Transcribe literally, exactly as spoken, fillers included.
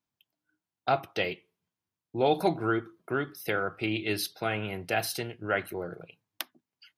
Update: Local group group therapy is playing in Destin regularly.